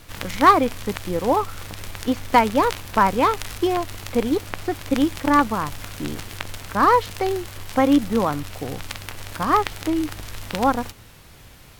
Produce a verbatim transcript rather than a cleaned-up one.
жарится пирог, и стоят в порядке тридцать три кроватки, каждой по ребенку, каждый сорок